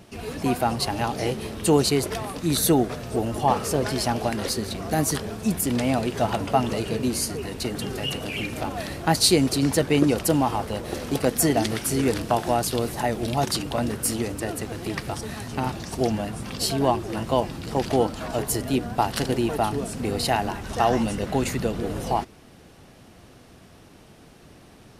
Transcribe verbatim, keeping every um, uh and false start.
地方想要哎做一些艺术文化设计相关的事情，但是一直没有一个很棒的一个历史的建筑在这个地方。那现今这边有这么好的一个自然的资源，包括说还有文化景观的资源在这个地方，那我们希望能够透过呃指定把这个地方留下来，把我们的过去的文化。